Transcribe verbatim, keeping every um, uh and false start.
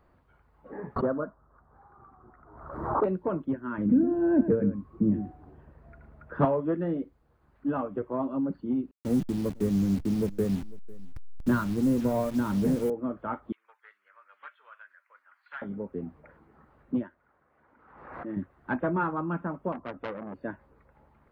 เสียบัดเป็นคนขี้หายเด้อเดินเนี่ยเขาอยู่ในเหล่าเจ้าของเอามาสีของกินบ่เป็นมึงกินบ่เป็นน้ำอยู่ในบ่อน้ำอยู่ในโอ่งเขาตักกินบ่เป็นเนี่ยมันก็บ่ชั่วนั่นแหละคนใส่บ่เป็นเนี่ยอาตมาว่ามาทำความเข้าใจอันนี้ซะ